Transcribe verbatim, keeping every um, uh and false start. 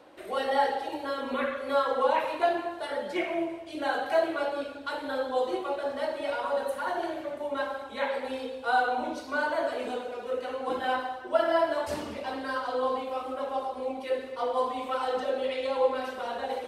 walakinna ma'na wahidan tarji'u ila kalimati anna al-wadhifata allati aradat hadhihi al-hukuma yani mujmalan ayuha al-karim wala wala naqul bi anna al-wadhifa huna faqat mumkin al-wadhifa al-jami'iyya wa ma ashbaha dhalik